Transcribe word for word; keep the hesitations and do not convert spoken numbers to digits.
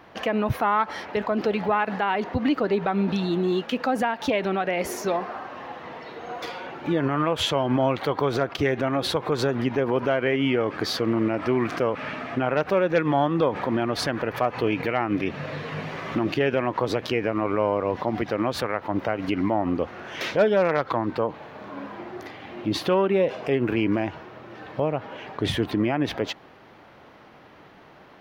qualche anno fa per quanto riguarda il pubblico dei bambini. Che cosa chiedono adesso? Io non lo so molto cosa chiedono, so cosa gli devo dare io, che sono un adulto narratore del mondo, come hanno sempre fatto i grandi. Non chiedono cosa chiedono loro, il compito nostro è raccontargli il mondo. E io glielo racconto in storie e in rime. Ora, questi ultimi anni specialmente.